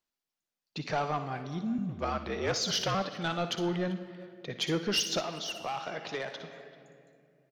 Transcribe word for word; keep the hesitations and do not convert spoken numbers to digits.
Die Karamaniden waren der erste Staat in Anatolien, der Türkisch zur Amtssprache erklärte.